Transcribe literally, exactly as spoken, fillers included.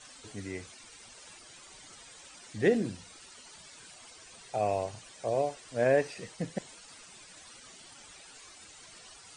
milliers. دل. اه اه ماشي.